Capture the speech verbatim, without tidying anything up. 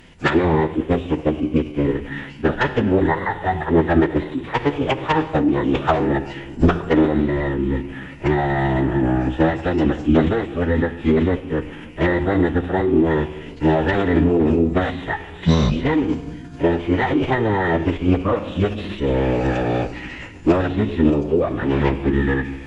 معناها تنتشر تجديد بالقتل ولا حتى على تم التسجيل حتى في أبحاث يعني حول مقتل سواء كان اغتيالات ولا اغتيالات بين طفلين غير المباشرة. إذا في رأيي أنا بس ما وصلتش الموضوع معناها